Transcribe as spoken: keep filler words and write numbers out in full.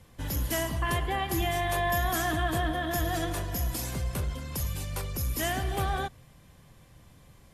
Seadanya semua